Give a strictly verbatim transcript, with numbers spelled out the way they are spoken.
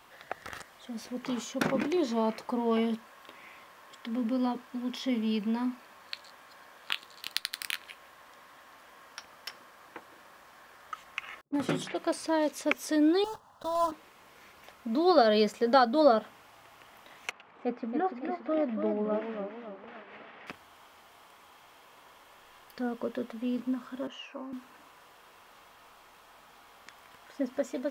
Сейчас вот еще поближе открою, чтобы было лучше видно. Значит, что касается цены, то доллар, если, да, доллар, эти блестки стоят доллар. Так, вот тут видно хорошо. Всем спасибо